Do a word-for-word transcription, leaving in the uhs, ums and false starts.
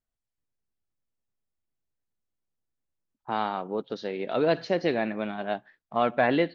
हाँ हाँ, वो तो सही है, अभी अच्छे अच्छे गाने बना रहा है। और पहले